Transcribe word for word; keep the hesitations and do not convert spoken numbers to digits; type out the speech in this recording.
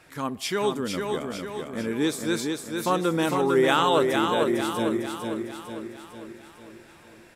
Become children, Become children of, God. of God. And it is this, this fundamental, fundamental reality, reality that is, that is, that is, that is, that is